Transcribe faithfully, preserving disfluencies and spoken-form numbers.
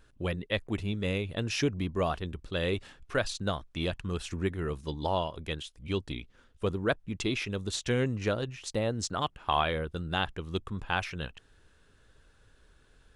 When equity may and should be brought into play, press not the utmost rigor of the law against the guilty, for the reputation of the stern judge stands not higher than that of the compassionate.